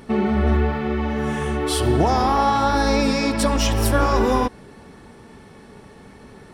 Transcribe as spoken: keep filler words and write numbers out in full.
So why don't you throw